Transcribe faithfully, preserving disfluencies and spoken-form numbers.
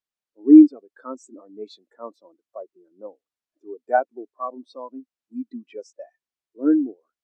Marines are the constant our nation counts on to fight the unknown. Through adaptable problem solving, we do just that. Learn more